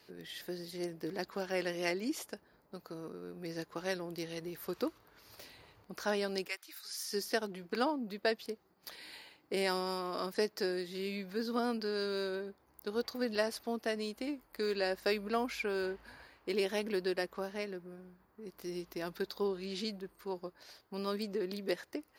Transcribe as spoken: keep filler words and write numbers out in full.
Je faisais de l'aquarelle réaliste, donc euh, mes aquarelles, on dirait des photos. On travaille en négatif, on se sert du blanc du papier. Et en, en fait, j'ai eu besoin de, de retrouver de la spontanéité, que la feuille blanche euh, et les règles de l'aquarelle euh, étaient, étaient un peu trop rigides pour mon envie de liberté.